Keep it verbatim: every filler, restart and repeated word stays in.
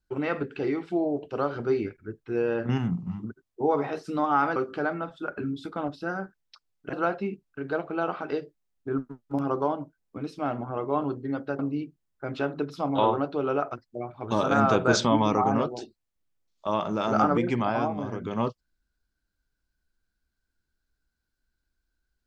الاغنيه بتكيفه بطريقه غبيه بت... امم. هو بيحس ان هو عامل الكلام نفسه، لا الموسيقى نفسها. دلوقتي الرجاله كلها رايحه لايه؟ للمهرجان، ونسمع المهرجان والدنيا بتاعتهم دي. فمش عارف انت بتسمع اه. مهرجانات ولا لا الصراحه، بس اه انت انا ب- بتسمع بيجي معايا مهرجانات؟ برضه. اه لا انا لا انا بيجي بسمع معايا اه يعني. المهرجانات.